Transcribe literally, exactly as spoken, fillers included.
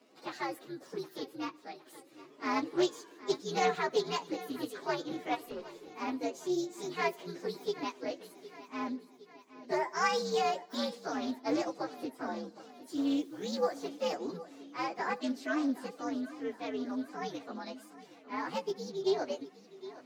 that has completed Netflix, um, which, if you know how big Netflix is, is quite impressive. Um, that she, she has completed Netflix. Um, but I uh, did find a little pocket of time to rewatch a film uh, that I've been trying to find for a very long time, if I'm honest. Uh, I had the D V D of it.